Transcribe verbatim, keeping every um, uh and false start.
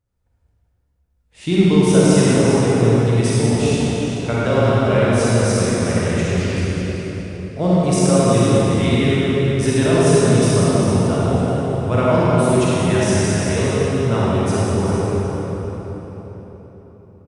Финн был совсем растерянным и беспомощным, когда он отправился на свою бродячую жизнь. Он искал еду в деревьях, забирался вниз по куполам домов, воровал кусочки мяса из тарелок на улицах города.